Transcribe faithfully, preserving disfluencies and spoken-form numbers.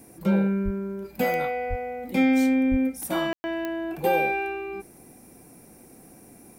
ご、なな、いち、さん、ご